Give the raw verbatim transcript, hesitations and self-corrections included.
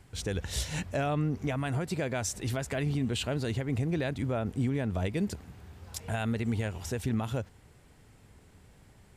Stelle. Ähm, ja, mein heutiger Gast, ich weiß gar nicht, wie ich ihn beschreiben soll. Ich habe ihn kennengelernt über Julian Weigand, äh, mit dem ich ja auch sehr viel mache.